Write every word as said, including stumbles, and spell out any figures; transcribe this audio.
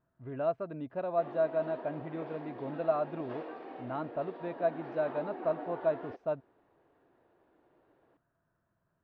ವಿಳಾಸದ ನಿಖರವಾದ ಜಾಗನ ಕಂಡುಹಿಡಿಯೋದ್ರಲ್ಲಿ ಗೊಂದಲ ಆದ್ರೂ ನಾನ್ ತಲುಪ್ಬೇಕಾಗಿದ್ದ ಜಾಗನ ತಲುಪೋಕಾಯ್ತು ಸದ್